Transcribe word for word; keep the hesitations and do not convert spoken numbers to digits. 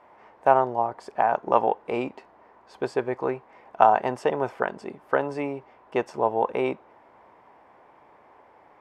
That unlocks at level eight specifically, uh, and same with Frenzy. Frenzy gets level eight